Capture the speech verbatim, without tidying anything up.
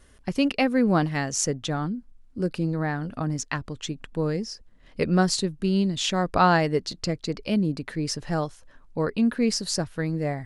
"I think everyone has," said John, looking around on his apple-cheeked boys. It must have been a sharp eye that detected any decrease of health or increase of suffering there.